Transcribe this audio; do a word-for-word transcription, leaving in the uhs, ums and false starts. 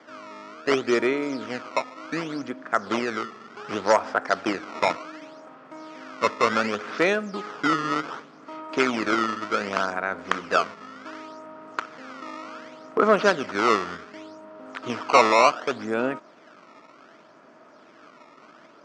perdereis um só fio de cabelo de vossa cabeça, só permanecendo firmes que ireis ganhar a vida. O Evangelho de hoje nos coloca diante